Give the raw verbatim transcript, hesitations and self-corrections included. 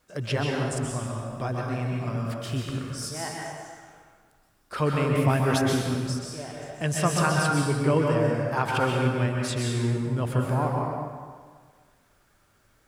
a gentleman's club by the name of Keepers. Yes. Codename Finders Keepers. Yes. And sometimes we would go there after we went to Milford Bar.